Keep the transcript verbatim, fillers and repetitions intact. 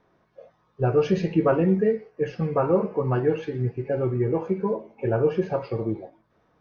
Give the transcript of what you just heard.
La dosis equivalente es un valor con mayor significado biológico que la dosis absorbida.